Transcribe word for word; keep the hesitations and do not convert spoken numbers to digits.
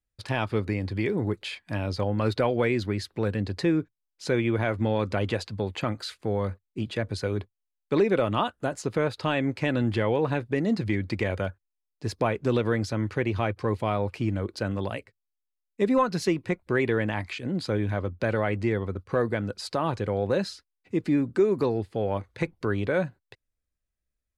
half of the interview, which, as almost always, we split into two, so you have more digestible chunks for each episode. Believe it or not, that's the first time Ken and Joel have been interviewed together, despite delivering some pretty high-profile keynotes and the like. If you want to see Pick Breeder in action, so you have a better idea of the program that started all this, if you Google for Pick Breeder,